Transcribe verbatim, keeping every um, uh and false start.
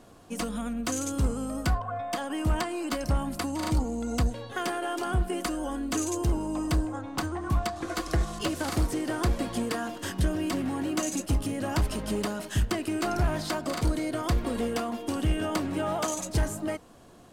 It's a handle. Tell me why you dey from fool. Another man fit to undo. If I put it on, pick it up. Throw me the money, make you kick it off, kick it off. Make you go rush, I go put it on, put it on, put it on, yo. Just make